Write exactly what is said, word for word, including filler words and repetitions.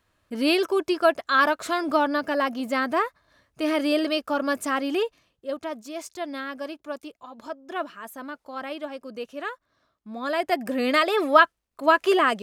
रेलको टिकट आरक्षण गर्नका लागि जाँदा त्यहाँ रेलवे कर्मचारीले एउटा ज्येष्ठ नागरिकप्रति अभद्र भाषामा कराइरहेको देखेर मलाई त घृणाले वाकवाकी लाग्यो।